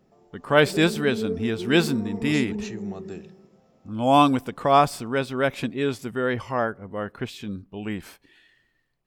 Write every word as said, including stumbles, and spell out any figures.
But Christ is risen. He is risen indeed. And along with the cross, the resurrection is the very heart of our Christian belief.